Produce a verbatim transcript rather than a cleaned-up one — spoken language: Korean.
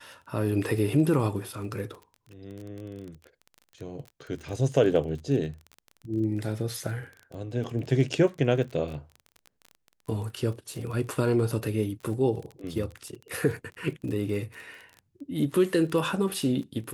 아, 요즘 되게 힘들어하고 있어, 안 그래도. 음, 저, 그 다섯 살이라고 했지? 음, 다섯 살. 아, 근데 그럼 되게 귀엽긴 하겠다. 어, 귀엽지. 와이프 닮면서 되게 이쁘고 음, 귀엽지. 근데 이게 이쁠 땐 또 한없이 이쁘